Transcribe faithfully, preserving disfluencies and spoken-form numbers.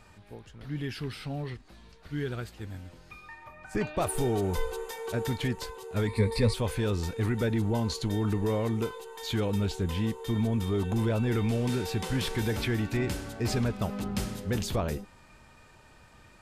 Plus les choses changent, plus elles restent les mêmes. C'est pas faux. A tout de suite avec Tears for Fears, Everybody Wants to Rule the World sur Nostalgie. Tout le monde veut gouverner le monde, c'est plus que d'actualité et c'est maintenant. Belle soirée.